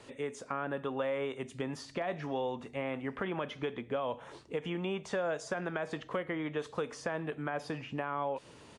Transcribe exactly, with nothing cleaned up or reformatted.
it's on a delay, it's been scheduled, and you're pretty much good to go. If you need to send the message quicker, you just click send message now.